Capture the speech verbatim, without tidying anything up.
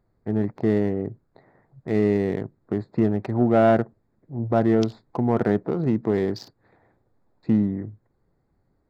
en el que eh, pues tiene que jugar varios como retos y pues sí,